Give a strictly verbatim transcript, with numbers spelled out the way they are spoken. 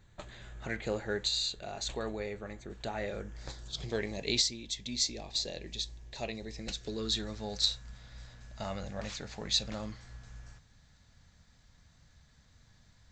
one hundred kilohertz uh, square wave running through a diode, just converting that A C to D C offset, or just cutting everything that's below zero volts, um, and then running through a forty-seven ohm.